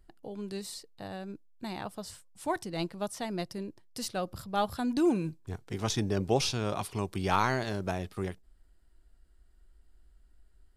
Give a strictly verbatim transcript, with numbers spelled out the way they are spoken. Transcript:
om dus um, nou ja, alvast voor te denken wat zij met hun te slopen gebouw gaan doen. Ja, ik was in Den Bosch uh, afgelopen jaar uh, bij het project